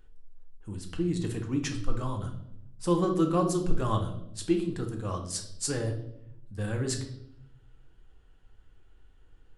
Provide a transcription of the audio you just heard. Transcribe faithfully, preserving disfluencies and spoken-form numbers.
who is pleased if it reacheth Pagana, so that the gods of Pagana, speaking to the gods, say, There is